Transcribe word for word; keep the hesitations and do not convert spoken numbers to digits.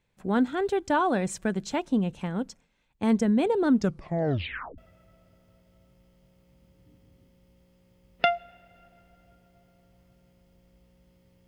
one hundred dollars for the checking account and a minimum deposit.